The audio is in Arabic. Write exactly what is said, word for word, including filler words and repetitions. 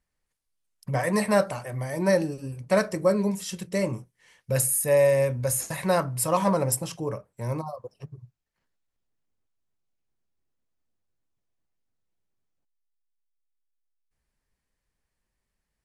مع ان احنا تع- مع ان الثلاث اجوان جم في الشوط الثاني. بس آه، بس احنا بصراحه ما لمسناش كوره يعني انا.